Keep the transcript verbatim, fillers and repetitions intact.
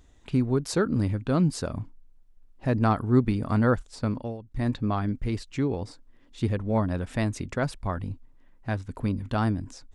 He would certainly have done so, had not Ruby unearthed some old pantomime paste jewels she had worn at a fancy dress party as the Queen of Diamonds.